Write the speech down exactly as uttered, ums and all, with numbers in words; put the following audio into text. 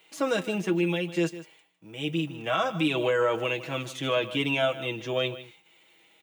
some of the things that we might just maybe not be aware of when it comes to uh, getting out and enjoying